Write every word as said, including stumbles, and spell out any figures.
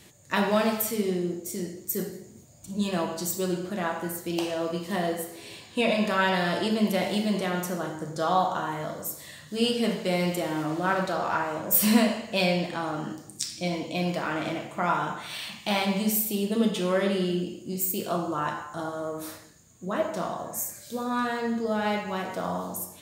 I wanted to, to, to, you know, just really put out this video because here in Ghana, even, da even down to like the doll aisles, we have been down a lot of doll aisles in, um, in, in Ghana and Accra. And you see the majority, you see a lot of white dolls, blonde, blue-eyed white dolls.